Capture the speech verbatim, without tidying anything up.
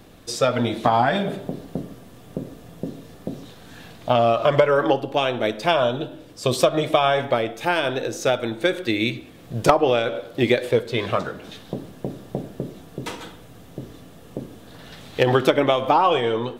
seventy-five. Uh, I'm better at multiplying by ten, so seventy-five by ten is seven fifty. Double it, you get fifteen hundred. And we're talking about volume,